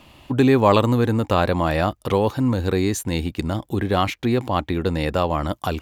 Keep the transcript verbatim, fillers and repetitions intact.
ബോളിവുഡിലെ വളർന്നുവരുന്ന താരമായ റോഹൻ മെഹ്റയെ സ്നേഹിക്കുന്ന ഒരു രാഷ്ട്രീയ പാർട്ടിയുടെ നേതാവാണ് അൽ.